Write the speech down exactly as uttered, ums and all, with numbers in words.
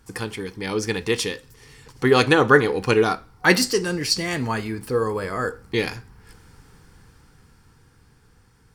the country with me. I was going to ditch it. But you're like, no, bring it. We'll put it up. I just didn't understand why you would throw away art. Yeah.